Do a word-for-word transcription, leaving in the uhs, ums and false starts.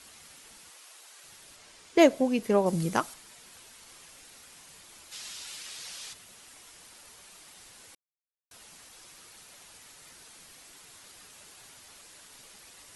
네, 고기 들어갑니다.